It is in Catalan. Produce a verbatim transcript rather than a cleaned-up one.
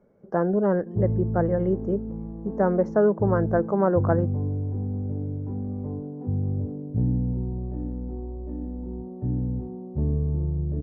Tant durant l'Epipaleolític i també està documentat com a localitat.